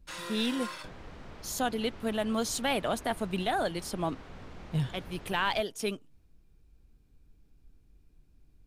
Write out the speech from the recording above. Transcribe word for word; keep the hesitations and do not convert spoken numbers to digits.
hele, så er det lidt på en eller anden måde svagt. Også derfor, vi lader lidt som om, ja. At vi klarer alting.